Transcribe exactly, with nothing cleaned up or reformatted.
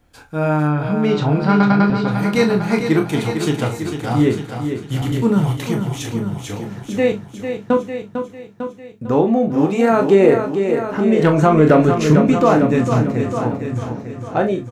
어, 한미 정상회담에서 핵에는 핵 이렇게 적시했지 않습니까? 예, 예. 이분은 어떻게 보시겠죠? 근데, 근데, 근데 너무 무리하게 한미 정상회담은 준비도 안 된 상태에서 아니